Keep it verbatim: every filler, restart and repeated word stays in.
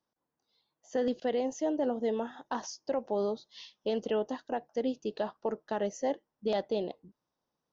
Se diferencian de los demás artrópodos, entre otras características, por carecer de antenas.